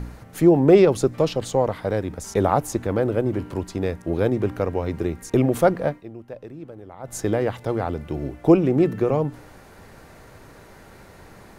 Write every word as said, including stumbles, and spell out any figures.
فيهم مية وستاشر سعر حراري بس. العدس كمان غني بالبروتينات وغني بالكربوهيدرات. المفاجأة انه تقريبا العدس لا يحتوي على الدهون. كل مية جرام